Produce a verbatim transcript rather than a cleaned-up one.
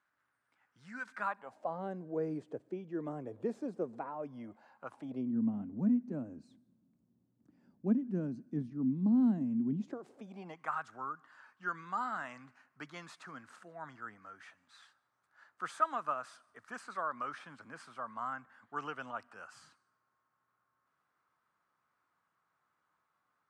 You have got to find ways to feed your mind. And this is the value of feeding your mind. What it does, what it does is your mind, when you start feeding it God's word, your mind begins to inform your emotions. For some of us, if this is our emotions and this is our mind, we're living like this.